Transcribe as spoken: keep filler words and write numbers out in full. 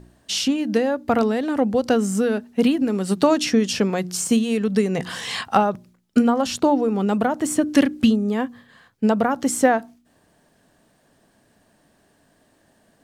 Ще йде паралельна робота з рідними, з оточуючими цієї людини. Налаштовуємо набратися терпіння, набратися